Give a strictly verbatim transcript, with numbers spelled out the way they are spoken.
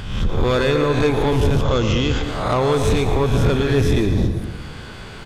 porém não tem como se expandir aonde se encontra estabelecido.